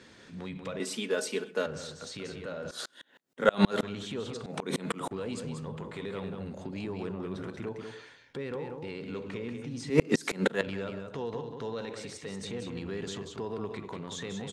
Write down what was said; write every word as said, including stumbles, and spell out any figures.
muy parecida a ciertas, a ciertas ramas religiosas, como por ejemplo el judaísmo, ¿no? Porque él era un, un judío, bueno, luego se retiró. Pero eh, lo que él dice es que en realidad todo, toda la existencia, el universo, todo lo que conocemos,